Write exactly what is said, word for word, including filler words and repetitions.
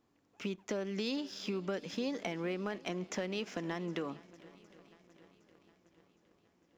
Peter Lee, Hubert Hill and Raymond Anthony Fernando.